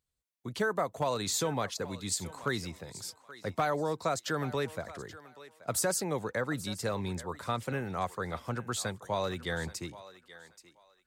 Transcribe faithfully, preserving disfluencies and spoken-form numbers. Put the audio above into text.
We care about quality so much that we do some crazy things, like buy a world-class German blade factory. Obsessing over every detail means we're confident in offering a one hundred percent quality guarantee.